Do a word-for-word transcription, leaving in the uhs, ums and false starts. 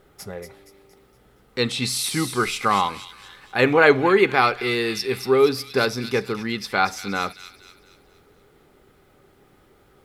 Fascinating. And she's super strong. And what I worry about is if Rose doesn't get the reads fast enough,